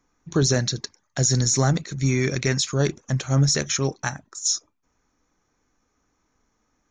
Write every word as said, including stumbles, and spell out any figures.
presented as an Islamic view against rape and homosexual acts.